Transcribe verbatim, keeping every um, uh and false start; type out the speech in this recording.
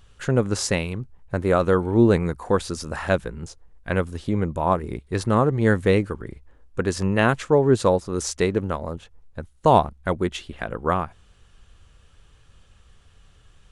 of the same and the other ruling the courses of the heavens and of the human body is not a mere vagary, but is a natural result of the state of knowledge and thought at which he had arrived.